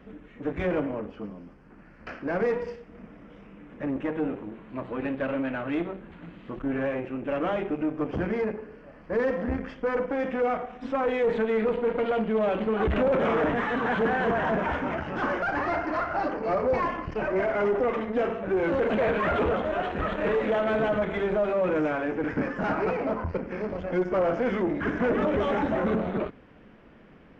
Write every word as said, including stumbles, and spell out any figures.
De què era mort son home? La veig en inquieto de cul. Me foi l'enterrament arriba, procurei un treball, tot un cop sabia, et lix perpetua, ça y est, se dit, l'os per l'entuat, no de tot. Avevo proprio già perfetto. E la mandava chi le adora là, le perfette. E stava Gesù.